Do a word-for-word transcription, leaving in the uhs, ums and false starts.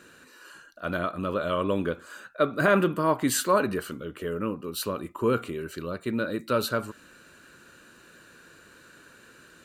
an hour, another hour longer. Um, Hampden Park is slightly different, though, Kieran, or slightly quirkier, if you like, in that it does have